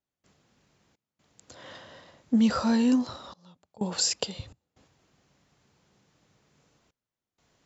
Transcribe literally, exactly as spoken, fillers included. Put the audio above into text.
михаил лабковский